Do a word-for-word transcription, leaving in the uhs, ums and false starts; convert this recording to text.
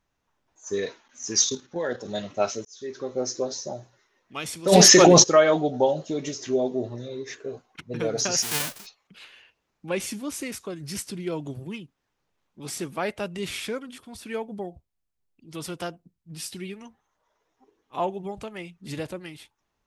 Você, você suporta, mas não está satisfeito com aquela situação. Mas se você então você escolhe... constrói algo bom que eu destruo algo ruim, aí fica melhor a sociedade. Mas se você escolhe destruir algo ruim, você vai estar tá deixando de construir algo bom. Então você vai estar tá destruindo algo bom também, diretamente.